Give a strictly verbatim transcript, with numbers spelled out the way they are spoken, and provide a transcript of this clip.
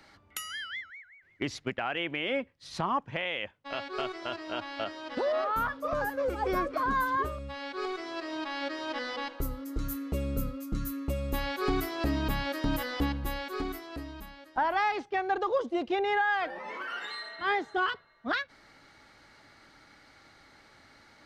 इस पिटारे में सांप है। अरे इसके अंदर तो कुछ दिख ही नहीं रहा है। सांप? हाँ?